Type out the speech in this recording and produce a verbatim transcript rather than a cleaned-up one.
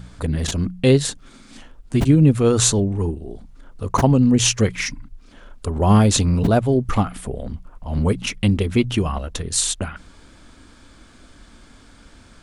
organism is the universal rule, the common restriction, the rising level platform on which individualities stand.